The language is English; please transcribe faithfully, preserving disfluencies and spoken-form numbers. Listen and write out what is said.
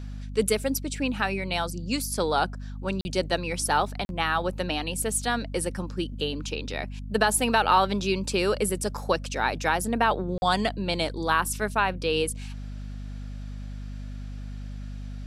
The difference between how your nails used to look when you did them yourself and now with the Mani system is a complete game changer. The best thing about Olive and June too is it's a quick dry. Dries in about one minute, lasts for five days.